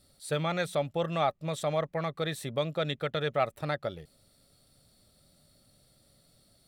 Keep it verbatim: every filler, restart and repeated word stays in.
ସେମାନେ ସମ୍ପୂର୍ଣ୍ଣ ଆତ୍ମସମର୍ପଣ କରି ଶିବଙ୍କ ନିକଟରେ ପ୍ରାର୍ଥନା କଲେ ।